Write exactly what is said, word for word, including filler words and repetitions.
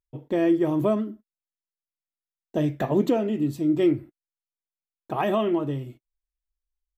嘅約翰福音第九章呢段聖經，解開我哋